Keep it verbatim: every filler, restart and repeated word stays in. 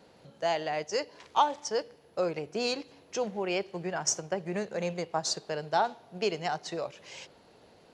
derlerdi. Artık öyle değil. Cumhuriyet bugün aslında günün önemli başlıklarından birini atıyor.